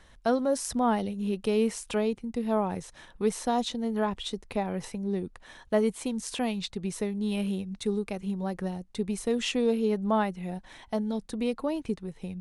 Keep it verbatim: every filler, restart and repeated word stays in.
Almost smiling, he gazed straight into her eyes with such an enraptured, caressing look that it seemed strange to be so near him, to look at him like that, to be so sure he admired her, and not to be acquainted with him.